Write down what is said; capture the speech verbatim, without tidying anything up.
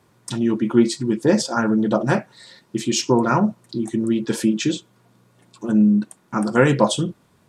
and you'll be greeted with this, i ringer dot net. If you scroll down, you can read the features, and at the very bottom